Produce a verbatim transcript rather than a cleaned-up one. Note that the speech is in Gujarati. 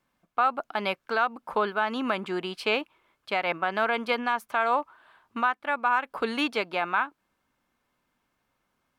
પબ અને ક્લબ ખોલવાની મંજૂરી છે, જ્યારે મનોરંજનના સ્થળો માત્ર બહાર ખુલ્લી જગ્યામાં